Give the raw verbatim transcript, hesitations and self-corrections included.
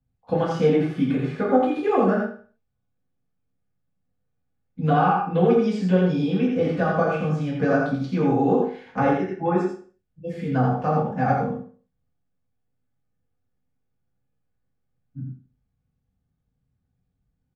Como assim ele fica? Ele fica com a Kikyo, né? Na, no início do anime, ele tem uma paixãozinha pela Kikyo. Aí depois, no final, tá bom, é agora.